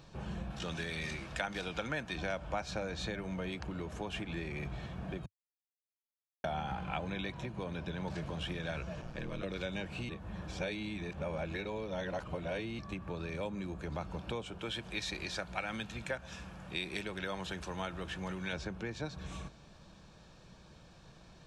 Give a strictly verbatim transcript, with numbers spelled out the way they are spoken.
donde cambia totalmente, ya pasa de ser un vehículo fósil de, de a, a un eléctrico, donde tenemos que considerar el valor de la energía, ahí, de la Valero, de Agrascolaí, tipo de ómnibus que es más costoso. Entonces ese, esa paramétrica eh, es lo que le vamos a informar el próximo lunes a las empresas.